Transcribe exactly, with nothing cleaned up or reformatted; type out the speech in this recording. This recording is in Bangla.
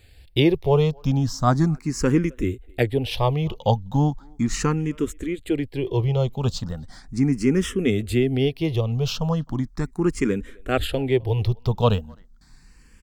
এর পরে তিনি সাজন কি সাহেলিতে একজন স্বামীর অজ্ঞ, ঈর্ষান্বিত স্ত্রীর চরিত্রে অভিনয় করেছিলেন, যিনি জেনেশুনে যে মেয়েকে জন্মের সময় পরিত্যাগ করেছিলেন, তার সঙ্গে বন্ধুত্ব করেন।